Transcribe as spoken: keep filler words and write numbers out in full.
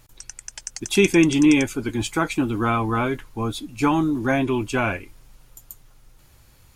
The chief engineer for the construction of the railroad was John Randall J.